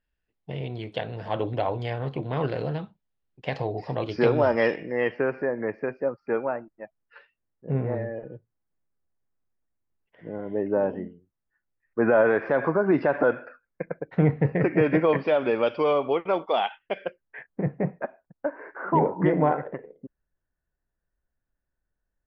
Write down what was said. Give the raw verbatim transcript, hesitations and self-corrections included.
Mấy nhiều trận họ đụng độ nhau, nói chung máu lửa lắm, kẻ thù không đội trời Sướng chung mà, mà. ngày ngày xưa xem ngày xưa xem sướng mà anh nhỉ. Ừ. Nghe... Ờ, bây giờ thì bây giờ xem không khác gì tra tấn. Thức đêm thức hôm xem để mà thua bốn năm quả. nhưng, nhưng mà